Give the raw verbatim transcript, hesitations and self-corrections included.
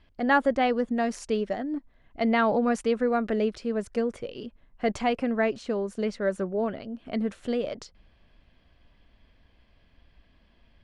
Another day with no Stephen, and now almost everyone believed he was guilty, had taken Rachel's letter as a warning and had fled.